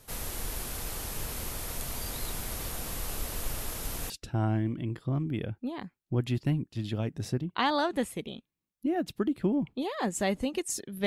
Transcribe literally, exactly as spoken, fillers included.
Time in Colombia. Yeah. What'd you think? Did you like the city? I love the city. Yeah, it's pretty cool. Yes, I think it's very